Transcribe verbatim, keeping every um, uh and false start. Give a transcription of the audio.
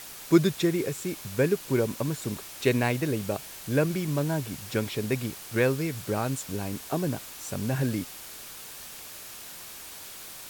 ꯄꯨꯗꯨꯆꯦꯔꯤ ꯑꯁꯤ ꯚꯦꯂꯨꯞꯄꯨꯔꯝ ꯑꯃꯁꯨꯡ ꯆꯦꯟꯅꯥꯏꯗ ꯂꯩꯕ ꯂꯝꯕꯤ ꯃꯉꯥꯒꯤ ꯖꯪꯁꯟꯗꯒꯤ ꯔꯦꯜꯋꯦ ꯕ꯭ꯔꯥꯟꯆ ꯂꯥꯏꯟ ꯑꯃꯅ ꯁꯝꯅꯍꯜꯂꯤ꯫